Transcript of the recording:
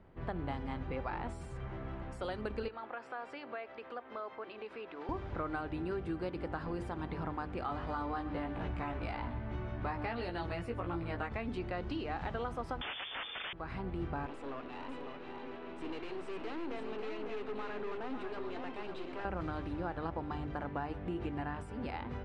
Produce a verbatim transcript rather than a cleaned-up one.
tendangan bebas. Selain bergelimang prestasi baik di klub maupun individu, Ronaldinho juga diketahui sangat dihormati oleh lawan dan rekannya. Bahkan Lionel Messi pernah menyatakan jika dia adalah sosok bahan di Barcelona. Zinedine Zidane dan mendiang Diego Maradona juga menyatakan jika Ronaldinho adalah pemain terbaik di generasinya.